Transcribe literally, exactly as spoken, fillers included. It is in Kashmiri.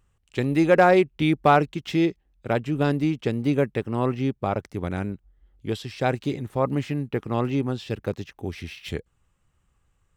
چٔنٛدی گَڑھ آیی ٹی پارکہِ چھِ راجیٖو گانٛدھی چٔنٛدی گَڑھ ٹیٚکنالوجی پارک تہِ وَنان، یۄسہٕ شَہرکہِ اِنفارمیشن ٹیٚکنالوجی منٛز شِرکَتٕچ کوٗشِش چھےٚ۔